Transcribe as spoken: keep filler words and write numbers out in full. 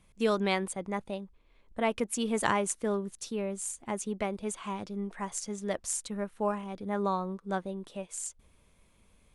The old man said nothing, but I could see his eyes fill with tears as he bent his head and pressed his lips to her forehead in a long, loving kiss.